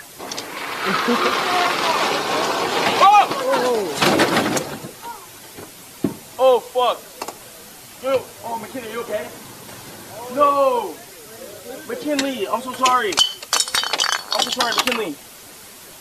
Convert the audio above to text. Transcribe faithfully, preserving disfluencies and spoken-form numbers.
Oh! Oh, fuck. Yo, oh, McKinley, you okay? No! McKinley, I'm so sorry. I'm so sorry, McKinley.